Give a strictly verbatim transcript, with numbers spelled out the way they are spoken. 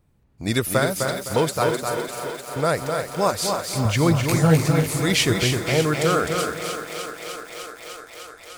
Need it fast? Need it fast? Most items tonight. Plus, Plus enjoy guaranteed free shipping and returns.